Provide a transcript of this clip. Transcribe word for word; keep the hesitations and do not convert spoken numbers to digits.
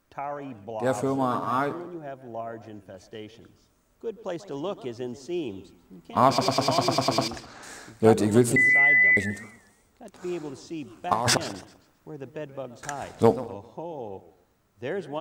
Der Firma Arsch. Leute, ich will es nicht sprechen. Arsch. So.